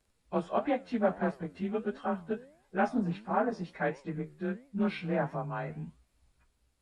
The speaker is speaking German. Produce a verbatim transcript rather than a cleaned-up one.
Aus objektiver Perspektive betrachtet lassen sich Fahrlässigkeitsdelikte nur schwer vermeiden.